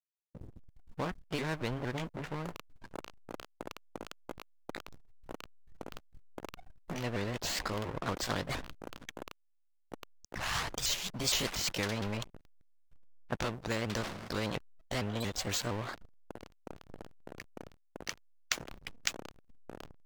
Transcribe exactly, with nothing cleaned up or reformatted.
What? You have internet before? Never. Let's go outside. this, this shit is scaring me. I probably end up doing it ten minutes or so.